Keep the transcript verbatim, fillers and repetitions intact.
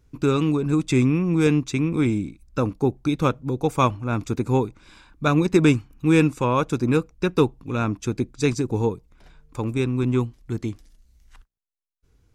Tướng Nguyễn Hữu Chính, nguyên Chính ủy Tổng cục Kỹ thuật Bộ Quốc phòng làm Chủ tịch hội. Bà Nguyễn Thị Bình, nguyên Phó Chủ tịch nước tiếp tục làm Chủ tịch danh dự của hội. Phóng viên Nguyên Nhung đưa tin.